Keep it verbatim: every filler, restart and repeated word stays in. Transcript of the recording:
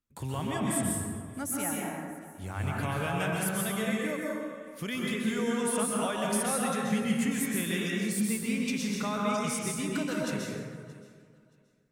Kullanmıyor musun? Nasıl yani? Yani kahvenden kısmına gerek yok. Frink'e üye olursan aylık sadece bin iki yüz T L'ye istediğin çeşit kahveyi istediğin kadar içebilirsin.